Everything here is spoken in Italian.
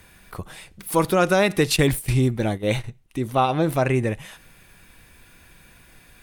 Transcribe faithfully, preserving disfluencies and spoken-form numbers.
Ecco, fortunatamente c'è il Fibra che ti fa, a me fa ridere.